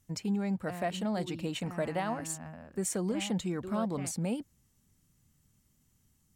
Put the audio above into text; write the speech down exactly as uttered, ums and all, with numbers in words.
continuing professional education credit hours? The solution to your problems may